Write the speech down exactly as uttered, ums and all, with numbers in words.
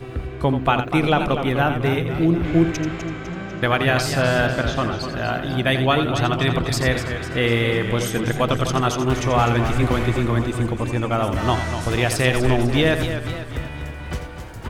compartir la propiedad de un U C de varias eh, personas, y da igual, o sea, no tiene por qué ser eh, pues entre cuatro personas un ocho al veinticinco, veinticinco, veinticinco por ciento cada uno, no, podría ser uno un diez.